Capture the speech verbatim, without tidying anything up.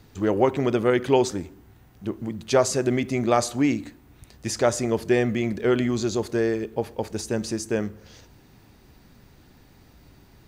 We are working with them very closely. We just had a meeting last week discussing of them being the early users of the, of, of the STEM system.